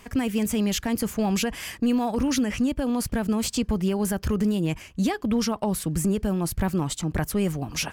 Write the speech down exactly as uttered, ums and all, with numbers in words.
Jak najwięcej mieszkańców Łomży mimo różnych niepełnosprawności podjęło zatrudnienie. Jak dużo osób z niepełnosprawnością pracuje w Łomży?